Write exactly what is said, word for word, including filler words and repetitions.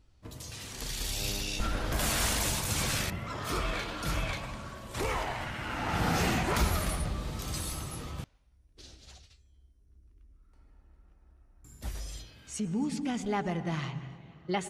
Si buscas la verdad, las